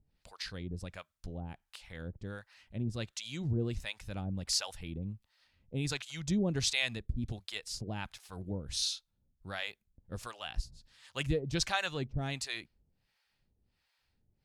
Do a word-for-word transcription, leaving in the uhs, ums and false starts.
portrayed as like a black character, and he's like, do you really think that I'm like self-hating? And he's like, you do understand that people get slapped for worse, right? Or for less. Like just kind of like trying to